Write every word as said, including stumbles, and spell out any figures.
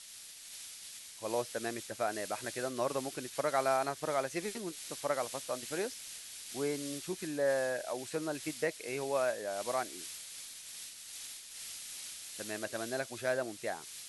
خلاص تمام اتفقنا. يبقى احنا كده النهارده ممكن نتفرج على، انا هتفرج على سيفن وانت تتفرج على فاست اند فيريوس، ونشوف ال او وصلنا للفيدباك ايه هو عباره عن ايه. تمام، اتمنى لك مشاهده ممتعه.